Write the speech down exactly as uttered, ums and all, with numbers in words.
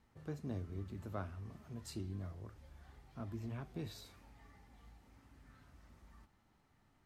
Popeth newid i dy fam yn y tŷ nawr a bydd hi'n hapus.